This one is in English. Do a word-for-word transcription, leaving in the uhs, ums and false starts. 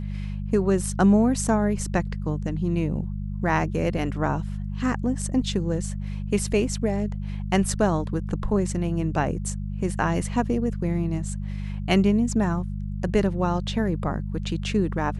It was a more sorry spectacle than he knew, ragged and rough, hatless and shoeless, his face red and swelled with the poisoning in bites, his eyes heavy with weariness, and in his mouth a bit of wild cherry bark which he chewed ravenously.